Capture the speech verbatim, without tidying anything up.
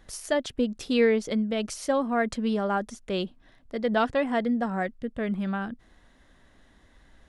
such big tears and begged so hard to be allowed to stay that the doctor hadn't the heart to turn him out.